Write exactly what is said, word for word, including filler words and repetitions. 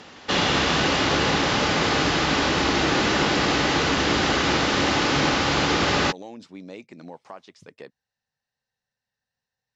The loans we make and the more projects that get